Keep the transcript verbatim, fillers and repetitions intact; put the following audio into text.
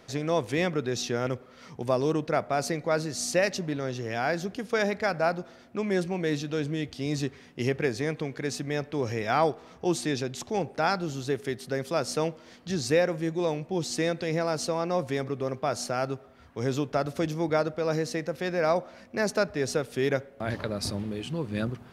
Em novembro deste ano, o valor ultrapassa em quase sete bilhões de reais, o que foi arrecadado no mesmo mês de dois mil e quinze e representa um crescimento real, ou seja, descontados os efeitos da inflação, de zero vírgula um por cento em relação a novembro do ano passado. O resultado foi divulgado pela Receita Federal nesta terça-feira. A arrecadação no mês de novembro